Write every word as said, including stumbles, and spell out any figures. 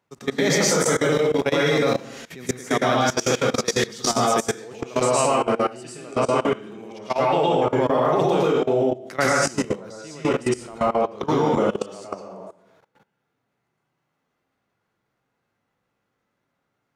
Месяца, когда Украина финская шестнадцать, очень расслаблена, действительно забыли, колдовые работают, но красиво, красиво, здесь кого-то грубо, я бы сказал.